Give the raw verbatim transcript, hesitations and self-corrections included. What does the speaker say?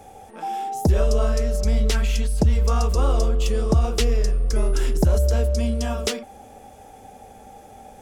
Сделай из меня счастливого человека, заставь меня вы...